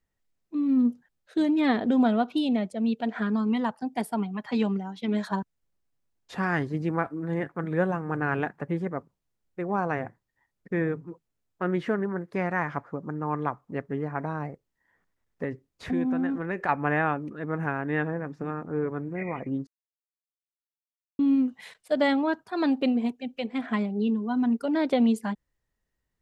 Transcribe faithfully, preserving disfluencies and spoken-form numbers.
อืมคือเนี่ยดูเหมือนว่าพี่เนี่ยจะมีปัญหานอนไม่หลับตั้งแต่สมัยมัธยมแล้วใช่ไหมคะใช่จริงๆมันเนี่ยมันเรื้อรังมานานแล้วแต่พี่แค่แบบเรียกว่าอะไรอ่ะคือมันมีช่วงนี้มันแก้ได้ครับคือแบบมันนอนหลับแบบยาวๆได้แต่อืคือตอนเนี้ยมันม เริ่มกลับมาแล้วอะไอ้ปัญหาเนี่ยให้แบบว่าเออมันไม่ไหวจริงอืมแสดงว่าถ้ามันเป็นให้เป็นเป็นให้หายอย่างงี้หนูว่ามันก็น่าจะมีสา